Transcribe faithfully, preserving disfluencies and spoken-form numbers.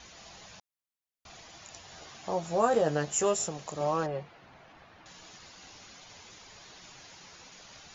Авария на Тесом крае.